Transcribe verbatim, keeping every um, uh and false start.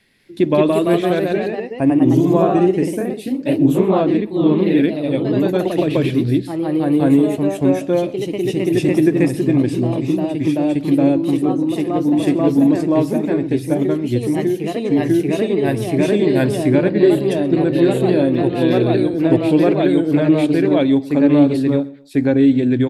Ki bazı meşverlerde hani uzun vadeli testler için e, uzun vadeli kullanım gerek. E, onda da çok başarılıyız. Hani, hani sonuç, sonuçta bir şekilde, şekilde test edilmesi lazım. Bir şekilde, şekilde hayatımızda bu şekilde, bu şekilde bulması lazım. Yani testlerden geçin. Çünkü yani sigara yani sigara bile çıktığında biliyorsun yani. Doktorlar bile önermişleri var. Yok kadın ağrısı sigaraya gelir, yok